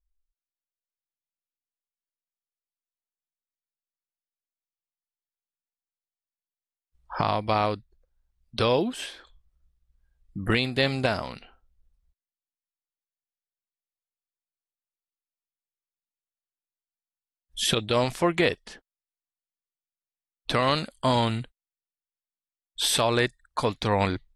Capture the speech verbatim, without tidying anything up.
How about those? Bring them down. So don't forget, turn on solid control